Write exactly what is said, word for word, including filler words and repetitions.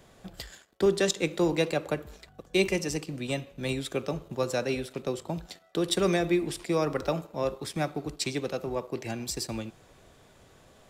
तो जस्ट एक तो हो गया कैपकट, एक है जैसे कि वी एन मैं यूज़ करता हूँ, बहुत ज़्यादा यूज़ करता हूँ उसको। तो चलो मैं अभी उसकी ओर बढ़ता हूँ और उसमें आपको कुछ चीज़ें बताता हूँ, वो आपको ध्यान से समझ